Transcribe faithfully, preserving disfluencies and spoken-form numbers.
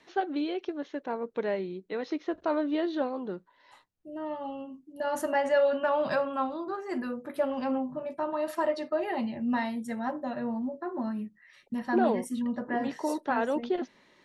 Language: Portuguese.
Sabia que você estava por aí. Eu achei que você estava viajando. Não, nossa, mas eu não, eu não duvido, porque eu não, eu não comi pamonha fora de Goiânia, mas eu adoro, eu amo pamonha. Minha família Não, se junta pra me contaram fazer. que